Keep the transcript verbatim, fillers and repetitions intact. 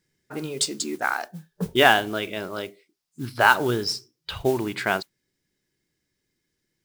avenue to do that. Yeah, and like and like that was totally trans